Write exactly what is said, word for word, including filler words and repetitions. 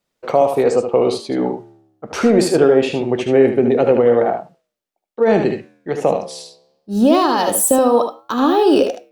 coffee as opposed to a previous iteration, which may have been the other way around. Brandy, your thoughts? Yeah, so I